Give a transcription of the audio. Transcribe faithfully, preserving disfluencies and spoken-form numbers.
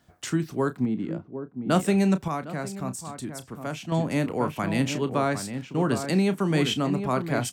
Truth Work Media. Nothing in the podcast constitutes professional and or financial advice, nor does any information on the podcast